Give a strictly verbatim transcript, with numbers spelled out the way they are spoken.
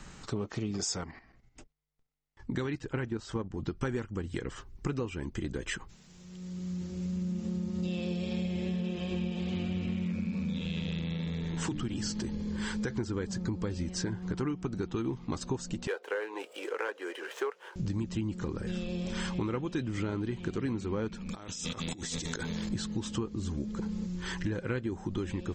кризиса. Говорит Радио Свобода. Поверх барьеров. Продолжаем передачу. «Футуристы». Так называется композиция, которую подготовил московский театральный и радиорежиссер Дмитрий Николаев. Он работает в жанре, который называют арс-акустика – искусство звука. Для радиохудожников